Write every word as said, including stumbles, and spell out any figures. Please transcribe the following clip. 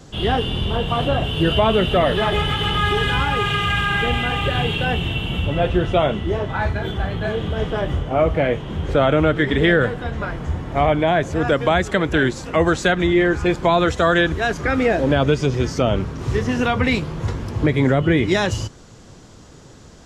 Yes, my father. Your father starts? Yes. Then my son. And that's your son? Yes. That's my son. Okay. So I don't know if you could hear. Oh, nice. With the bikes coming through. Over seventy years, his father started. Yes, come here. And now this is his son. This is Rabri. Making Rabri? Yes.